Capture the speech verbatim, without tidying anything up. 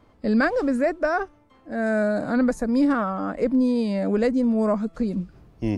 المانجا بالذات بقى آه انا بسميها ابني ولادي المراهقين. م.